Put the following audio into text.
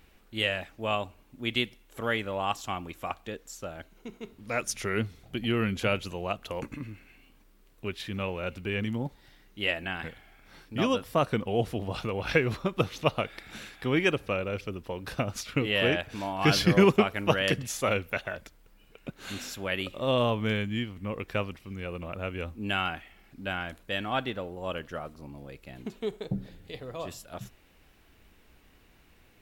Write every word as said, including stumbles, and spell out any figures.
Yeah, well, we did three the last time we fucked it, so... That's true, but you were in charge of the laptop, which you're not allowed to be anymore. Yeah, no. Yeah. You look the... fucking awful, by the way. What the fuck? Can we get a photo for the podcast real yeah, quick? Yeah, my eyes are all fucking, fucking red. So bad. And sweaty. Oh, man, you've not recovered from the other night, have you? No, no. Ben, I did a lot of drugs on the weekend. Yeah, right. Just a...